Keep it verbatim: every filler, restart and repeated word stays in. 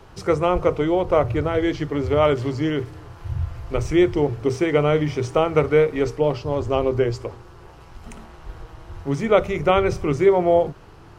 Znamka Toyota, ki je največji proizvajalec vozil na svetu, dosega najvišje standarde, je splošno znano dejstvo. Vozila, ki jih danes prevzemamo,